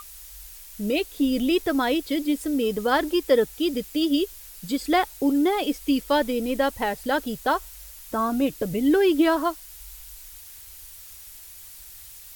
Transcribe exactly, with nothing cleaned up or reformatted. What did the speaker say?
में खीरली तिमाही च जिस मेदवार गी तरक्की दित्ती ही, जिसलै उ'न्नै इस्तीफा देने दा फैसला कीता तां में टबिल्ल होई गेआ हा।